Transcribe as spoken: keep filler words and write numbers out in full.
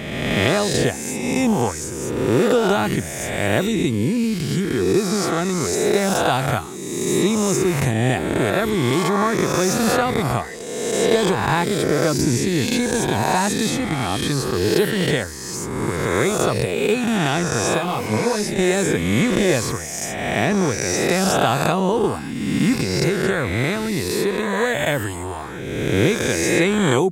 L-Check, invoices, legal documents, everything you need to keep your business running with Stamps dot com. Seamlessly connect with every major marketplace and shopping cart. Schedule package pickups and see the cheapest and fastest shipping options from different carriers. With rates up to eighty-nine percent off U S P S and U P S rates. And with the Stamps dot com mobile app, you can take care of mailing and shipping wherever you are. Make the same no